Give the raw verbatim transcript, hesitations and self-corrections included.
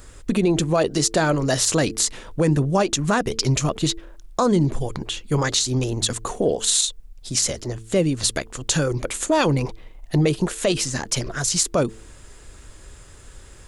beginning to write this down on their slates, when the White Rabbit interrupted. "Unimportant, Your Majesty means, of course," he said in a very respectful tone, but frowning and making faces at him as he spoke.